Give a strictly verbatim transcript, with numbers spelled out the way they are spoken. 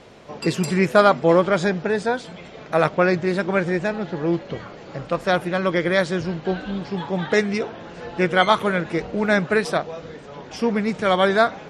es utilizada por otras empresas a las cuales les interesa comercializar nuestro producto. Entonces al final lo que creas es un, un, un compendio de trabajo en el que una empresa suministra la variedad